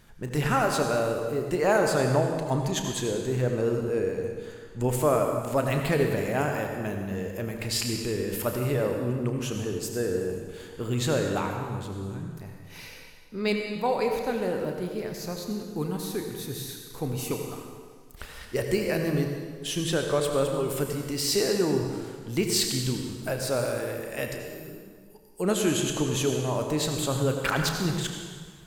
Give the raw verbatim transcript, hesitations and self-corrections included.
Men det har altså været, det er altså enormt omdiskuteret, det her med, øh, hvorfor, hvordan kan det være, at man, øh, at man kan slippe fra det her uden nogen som helst øh, ridser i lakken og så videre. Ja. Men hvor efterlader det her så sådan undersøgelseskommissioner? Ja, det er nemlig, synes jeg, et godt spørgsmål, fordi det ser jo lidt skidt ud. Altså, at undersøgelseskommissioner og det, som så hedder gransknings